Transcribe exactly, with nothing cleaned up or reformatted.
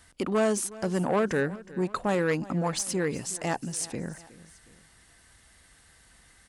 It was of an order requiring a more serious atmosphere.